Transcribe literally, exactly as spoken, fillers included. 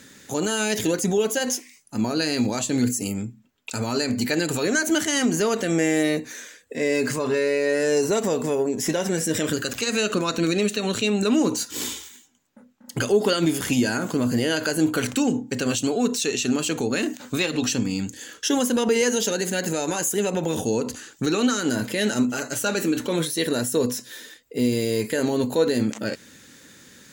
אחרונה התחילו הציבור לצאת, אמר להם, הוא ראה שהם יוצאים, אמר להם, תיקנתם גברים לעצמכם, זהו, אתם אה, אה, כבר, אה, זהו, כבר, כבר סידרתם לעצמכם חלקת קבר, כלומר, אתם מבינים שאתם הולכים למות. ראו כולם בבחייה, כלומר, כנראה רק אז הם קלטו את המשמעות ש, של מה שקורה, וירדו גשמים. שוב עשה ברבי אליעזר שרד לפני התיבה, אמר עשרים וארבע ברכות, ולא נענה, כן? עשה בעצם את כל מה שצריך לעשות, אה, כן, אמרנו קודם,